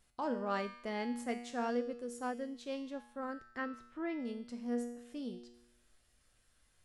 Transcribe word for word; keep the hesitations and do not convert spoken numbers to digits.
"All right, then," said Charlie with a sudden change of front and springing to his feet.